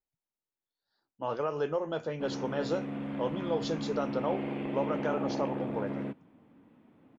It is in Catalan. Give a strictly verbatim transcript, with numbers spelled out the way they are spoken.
Malgrat l'enorme feina escomesa, el mil nou-cents setanta-nou l'obra encara no estava completa.